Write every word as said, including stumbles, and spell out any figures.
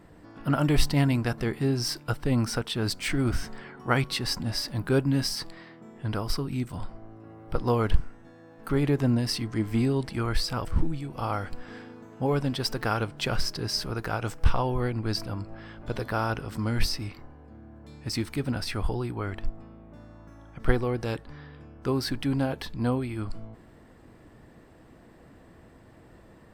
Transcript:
An understanding that there is a thing such as truth, righteousness, and goodness, and also evil. But Lord, greater than this, you revealed yourself, who you are, more than just the God of justice or the God of power and wisdom, but the God of mercy, as you've given us your holy word. I pray, Lord, that those who do not know you